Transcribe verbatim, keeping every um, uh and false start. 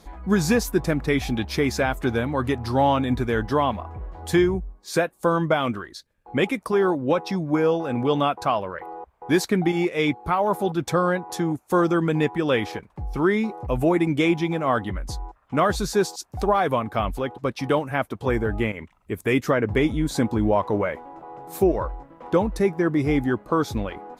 Resist the temptation to chase after them or get drawn into their drama. two. Set firm boundaries. Make it clear what you will and will not tolerate. This can be a powerful deterrent to further manipulation. three. Avoid engaging in arguments. Narcissists thrive on conflict, but you don't have to play their game. If they try to bait you, simply walk away. four. Don't take their behavior personally.